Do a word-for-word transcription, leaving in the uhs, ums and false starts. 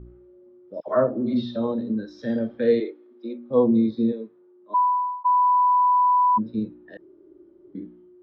The art will be shown in the Santa Fe Depot Museum on seventeenth.